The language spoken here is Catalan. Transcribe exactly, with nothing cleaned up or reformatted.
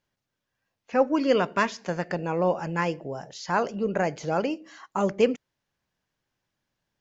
Feu bullir la pasta de caneló en aigua, sal i un raig d'oli al temps que s'escalfi.